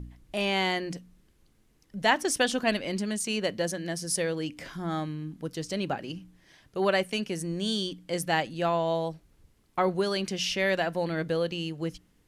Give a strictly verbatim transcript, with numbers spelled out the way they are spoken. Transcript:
And that's a special kind of intimacy that doesn't necessarily come with just anybody. But what I think is neat is that y'all are willing to share that vulnerability with